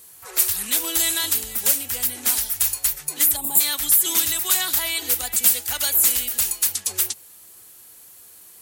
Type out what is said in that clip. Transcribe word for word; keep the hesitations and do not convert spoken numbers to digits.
Samaya busu le boya haile batule kabasibi